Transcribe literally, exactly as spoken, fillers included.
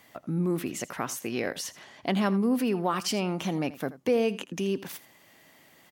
movies across the years and how movie watching can make for big, deep